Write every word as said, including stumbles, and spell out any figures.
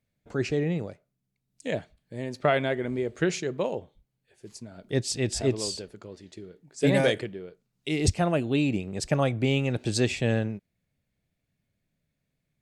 appreciate it anyway. Yeah, and it's probably not going to be appreciable if it's not. It's it's have it's a little difficulty to it because anybody know, could do it. It's kind of like leading. It's kind of like being in a position.